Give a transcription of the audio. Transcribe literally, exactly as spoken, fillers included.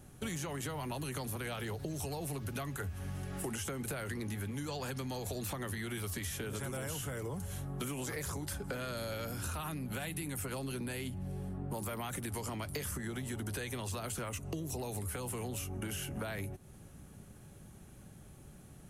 Ik wil u sowieso aan de andere kant van de radio ongelooflijk bedanken voor de steunbetuigingen die we nu al hebben mogen ontvangen van jullie. Dat is, uh, dat zijn er heel veel, hoor. Dat doet ons echt goed. Uh, gaan wij dingen veranderen? Nee. Want wij maken dit programma echt voor jullie. Jullie betekenen als luisteraars ongelooflijk veel voor ons. Dus wij